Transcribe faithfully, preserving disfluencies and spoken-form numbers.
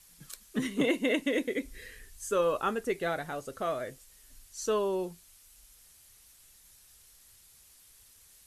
So I'm gonna take y'all to House of Cards. So